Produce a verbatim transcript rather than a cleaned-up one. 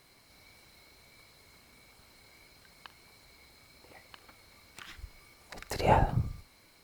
Triado.